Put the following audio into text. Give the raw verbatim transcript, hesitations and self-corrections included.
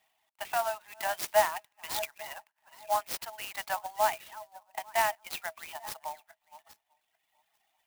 The fellow who does that, Mister Bibb, wants to lead a double life, and that is reprehensible.